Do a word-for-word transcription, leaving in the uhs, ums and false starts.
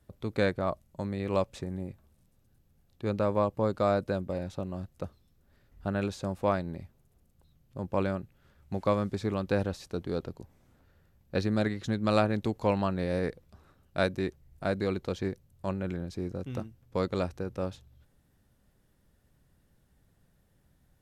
tukeekaan omia lapsia, niin työntää vaan poikaa eteenpäin ja sanoo, että hänelle se on fine, niin on paljon mukavampi silloin tehdä sitä työtä. Kun esimerkiksi nyt mä lähdin Tukholmaan, niin ei, äiti, äiti oli tosi onnellinen siitä, että mm. poika lähtee taas.